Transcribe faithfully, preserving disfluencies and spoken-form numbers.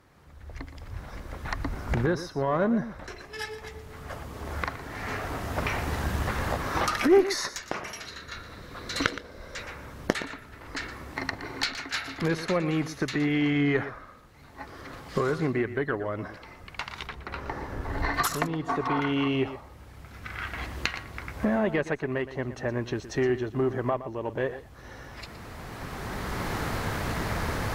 This one leaks. This one needs to be, oh, this is going to be a bigger one. He needs to be, well, I guess I can make him ten inches too, just move him up a little bit.